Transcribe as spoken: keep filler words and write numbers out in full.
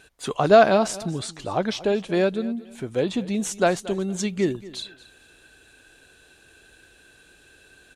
Zuallererst muss klargestellt werden, für welche Dienstleistungen sie gilt.